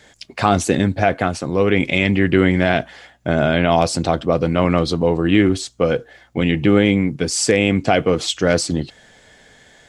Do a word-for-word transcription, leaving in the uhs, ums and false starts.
constant impact, constant loading, and you're doing that. Uh, you know, Austin talked about the no-nos of overuse, but when you're doing the same type of stress and you